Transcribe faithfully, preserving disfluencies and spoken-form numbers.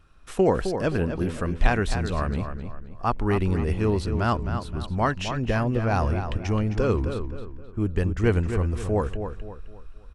Force, evidently from Patterson's army, operating in the hills and mountains, was marching down the valley to join those who had been driven from the fort.